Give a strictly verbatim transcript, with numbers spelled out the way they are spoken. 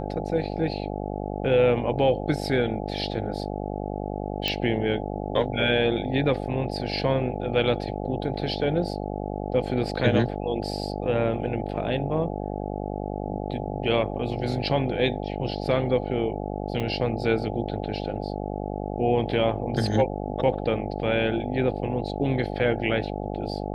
tatsächlich. Ähm, aber auch ein bisschen Tischtennis spielen wir. Okay. Weil jeder von uns ist schon relativ gut in Tischtennis. Dafür, dass keiner Mhm. von uns ähm, in einem Verein war. Die, ja, also wir sind schon, ey, ich muss sagen, dafür sind wir schon sehr, sehr gut in Tischtennis. Und ja, und es Mhm. bockt, bockt dann, weil jeder von uns ungefähr gleich gut ist.